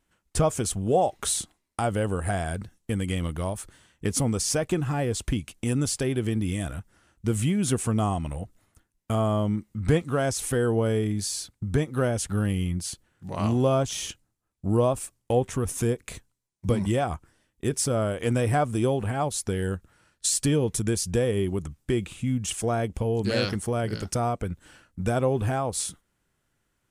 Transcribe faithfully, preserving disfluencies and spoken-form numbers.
toughest walks I've ever had in the game of golf. It's on the second highest peak in the state of Indiana. The views are phenomenal. Um, bent grass fairways, bent grass greens, wow. lush, rough, ultra thick. But mm. yeah, it's uh, and they have the old house there still to this day with the big, huge flagpole, American yeah, flag yeah. at the top, and that old house.